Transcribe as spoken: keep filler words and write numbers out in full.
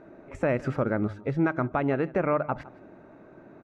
extraer sus órganos. Es una campaña de terror absurda.